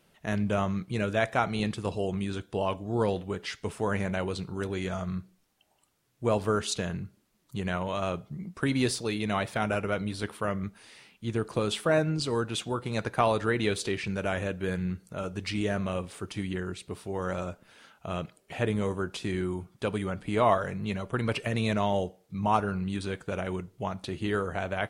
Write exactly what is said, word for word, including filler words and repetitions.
And, um, you know, that got me into the whole music blog world, which beforehand I wasn't really um, well-versed in. You know, uh, previously, you know, I found out about music from either close friends or just working at the college radio station that I had been uh, the G M of for two years before uh, uh, heading over to W N P R. And, you know, pretty much any and all modern music that I would want to hear or have access